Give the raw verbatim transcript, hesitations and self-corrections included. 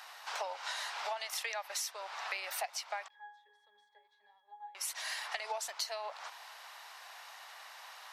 Paul, one in three of us will be affected by cancer at some stage in our lives, and it wasn't till